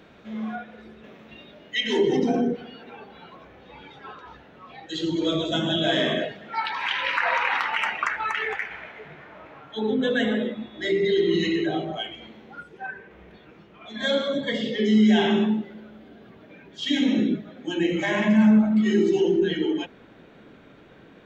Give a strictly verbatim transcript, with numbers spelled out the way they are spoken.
ido hudu da shugaban kasan Allah ya ko kuma nan mai ilimi yake da amfani idan kuka shirya shin wani kaya kuke so